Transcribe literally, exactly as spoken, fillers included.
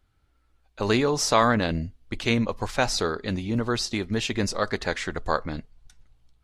Eliel Saarinen became a professor in the University of Michigan's architecture department.